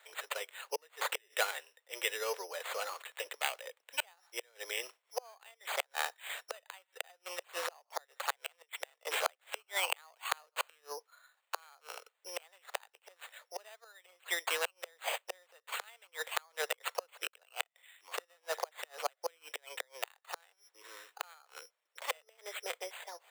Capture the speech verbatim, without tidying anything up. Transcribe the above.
It's like, well, let's just get it done and get it over with so I don't have to think about it. Yeah. You know what I mean? Well, I understand that. But I, I mean, this is all part of time management. It's like figuring out how to um, manage that. Because whatever it is you're doing, there's there's a time in your calendar that you're supposed to be doing it. So then the question is, like, what are you doing during that time? Mm-hmm. Um, time management is self